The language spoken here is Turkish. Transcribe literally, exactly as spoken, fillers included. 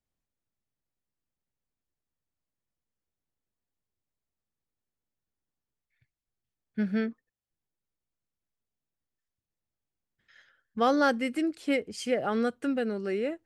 Hı hı. Valla dedim ki şey anlattım ben olayı.